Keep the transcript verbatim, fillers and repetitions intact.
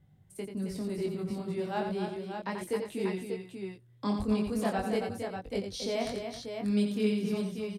cette notion de développement durable et accepte que en premier coup ça va peut-être être cher, mais qu'ils ont